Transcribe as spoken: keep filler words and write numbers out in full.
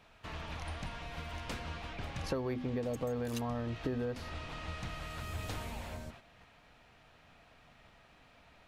so we can get up early tomorrow and do this.